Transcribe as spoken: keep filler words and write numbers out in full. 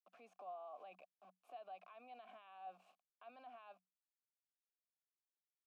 preschool, like, said, like, I'm going to have, I'm going to have